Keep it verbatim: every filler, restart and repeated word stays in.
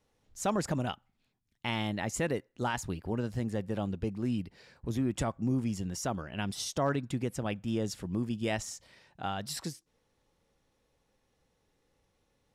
Summer's coming up. And I said it last week. One of the things I did on The Big Lead was we would talk movies in the summer. And I'm starting to get some ideas for movie guests uh, just because